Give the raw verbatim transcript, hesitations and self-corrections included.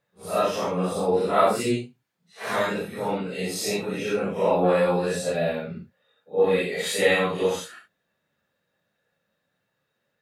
start showing us all the gravity, kind of become in sync with each other and put away all this, um, all the external dust.